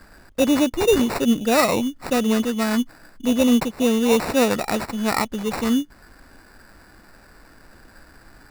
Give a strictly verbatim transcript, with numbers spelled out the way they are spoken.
"It is a pity you shouldn't go," said Winterbourne, beginning to feel reassured as to her opposition.